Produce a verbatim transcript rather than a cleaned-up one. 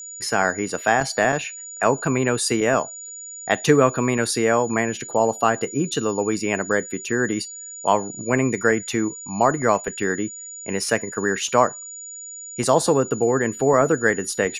sire. He's a fast dash, El Camino C L. At two, El Camino C L managed to qualify to each of the Louisiana-bred futurities while winning the Grade two Mardi Gras futurity in his second career start. He's also lit the board in four other graded stakes